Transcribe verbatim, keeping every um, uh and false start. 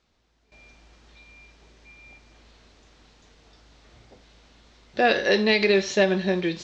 That a negative seven hundred